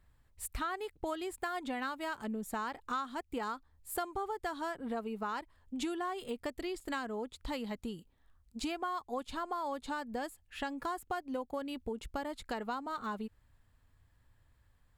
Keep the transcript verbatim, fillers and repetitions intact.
સ્થાનિક પોલીસના જણાવ્યા અનુસાર આ હત્યા સંભવતઃ રવિવાર, જુલાઈ એકત્રીસના રોજ થઈ હતી, જેમાં ઓછામાં ઓછા દસ શંકાસ્પદ લોકોની પૂછપરછ કરવામાં આવી.